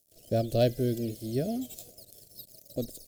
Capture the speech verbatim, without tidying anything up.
Wir haben drei Bögen hier. Und